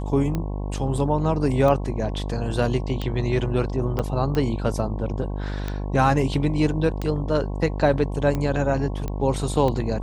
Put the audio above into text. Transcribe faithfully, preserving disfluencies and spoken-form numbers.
Bitcoin son zamanlarda iyi arttı gerçekten. Özellikle iki bin yirmi dört yılında falan da iyi kazandırdı. Yani iki bin yirmi dört yılında tek kaybettiren yer herhalde Türk borsası oldu gerçekten.